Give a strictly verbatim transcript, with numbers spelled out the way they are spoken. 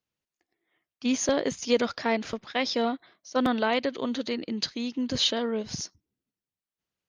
Dieser ist jedoch kein Verbrecher, sondern leidet unter den Intrigen des Sheriffs.